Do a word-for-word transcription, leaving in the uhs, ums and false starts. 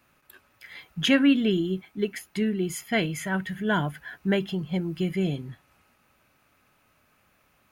Jerry Lee licks Dooley's face out of love, making him give in.